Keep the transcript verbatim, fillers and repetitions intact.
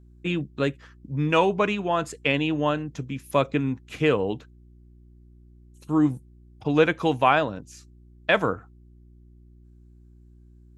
like nobody wants anyone to be fucking killed through political violence ever.